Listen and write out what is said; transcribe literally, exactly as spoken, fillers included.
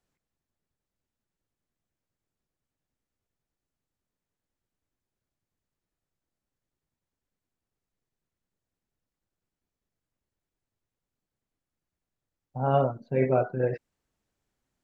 हाँ सही बात है।